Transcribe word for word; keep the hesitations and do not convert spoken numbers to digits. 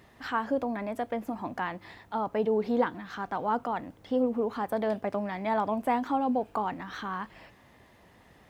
นะคะคือตรงนั้นเนี่ยจะเป็นส่วนของการเอ่อไปดูทีหลังนะคะแต่ว่าก่อนที่คุณลูกค้าจะเดินไปตรงนั้นเนี่ยเราต้องแจ้งเข้าระบบก่อนนะคะ